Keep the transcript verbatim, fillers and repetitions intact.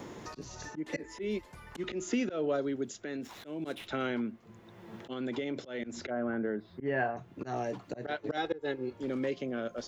Just, you can see, you can see though why we would spend so much time on the gameplay in Skylanders. Yeah, no, I, I, Ra- rather than you know making a, a